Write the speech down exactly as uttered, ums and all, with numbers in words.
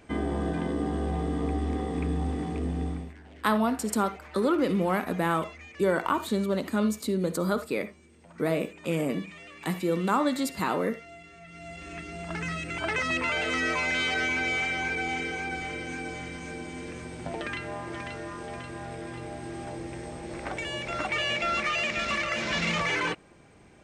I want to talk a little bit more about your options when it comes to mental health care, right? And I feel knowledge is power.